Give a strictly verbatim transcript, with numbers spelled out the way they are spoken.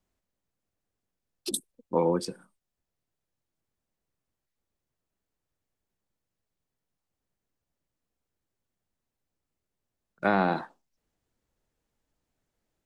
Ồ, dạ. À,